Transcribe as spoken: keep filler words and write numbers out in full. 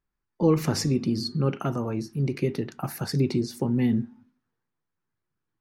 All facilities not otherwise indicated are facilities for men.